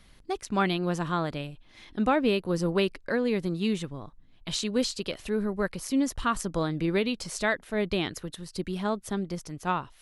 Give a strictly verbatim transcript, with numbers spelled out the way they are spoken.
Next morning was a holiday, and Barbie was awake earlier than usual, as she wished to get through her work as soon as possible and be ready to start for a dance which was to be held some distance off.